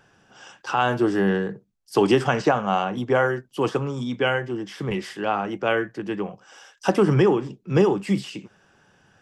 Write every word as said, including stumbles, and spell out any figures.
他就是走街串巷啊，一边儿做生意一边儿就是吃美食啊，一边儿就这种，他就是没有没有剧情。